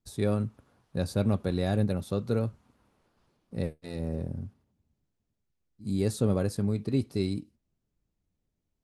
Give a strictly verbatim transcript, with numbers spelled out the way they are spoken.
acción, de hacernos pelear entre nosotros. eh, eh, y eso me parece muy triste. Y